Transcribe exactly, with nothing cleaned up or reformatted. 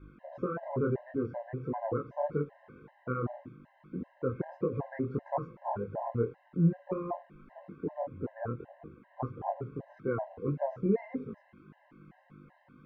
Und das